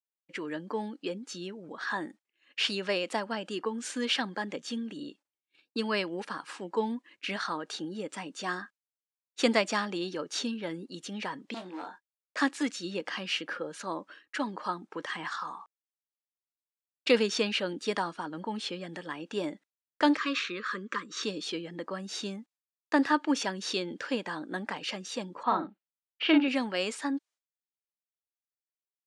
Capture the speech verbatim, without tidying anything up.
主人公原籍武汉，是一位在外地公司上班的经理，因为无法复工，只好停业在家。现在家里有亲人已经染病了，他自己也开始咳嗽，状况不太好。这位先生接到法轮功学员的来电，刚开始很感谢学员的关心，但他不相信退党能改善现况，甚至认为三